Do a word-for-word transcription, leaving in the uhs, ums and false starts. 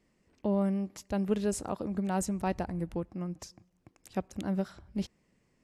Und dann wurde das auch im Gymnasium weiter angeboten und ich habe dann einfach nicht